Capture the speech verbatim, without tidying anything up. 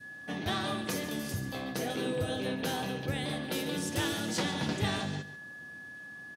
Mountains, tell the world about a brand new style.